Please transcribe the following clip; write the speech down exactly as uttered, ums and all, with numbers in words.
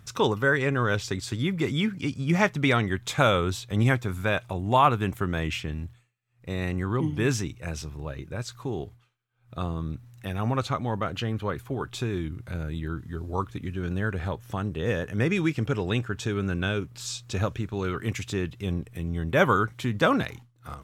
It's cool. Very interesting. So you get you you have to be on your toes, and you have to vet a lot of information, and you're real mm-hmm. busy as of late. That's cool. Um, and I want to talk more about James White Fort too. Uh, your your work that you're doing there to help fund it, and maybe we can put a link or two in the notes to help people who are interested in in your endeavor to donate. Um,